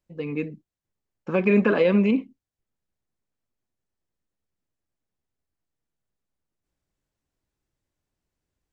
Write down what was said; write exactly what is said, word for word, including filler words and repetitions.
جدا جدا. انت فاكر انت الايام دي؟